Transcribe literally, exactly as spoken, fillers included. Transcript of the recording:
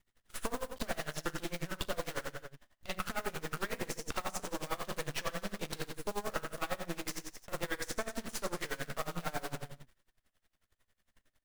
full of plans for giving her pleasure and crowding the greatest possible amount of enjoyment into the four or five weeks of their expected sojourn on the island.